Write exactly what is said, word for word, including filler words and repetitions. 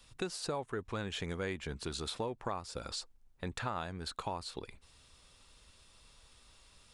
This self-replenishing of agents is a slow process, and time is costly.